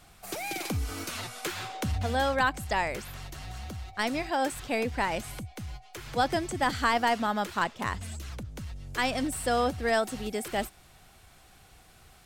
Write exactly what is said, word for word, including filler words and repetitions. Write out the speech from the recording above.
Hello, rock stars. I'm your host, Carrie Price. Welcome to the High Vibe Mama podcast. I am so thrilled to be discussing